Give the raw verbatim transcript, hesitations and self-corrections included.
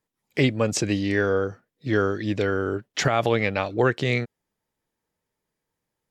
eight months of the year, you're either traveling and not working,